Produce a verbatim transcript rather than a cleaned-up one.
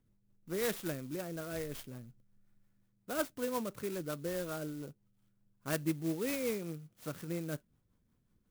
ויש להם, בלי עין הרע יש להם. ואז פרימו מתחיל לדבר על הדיבורים, סכנין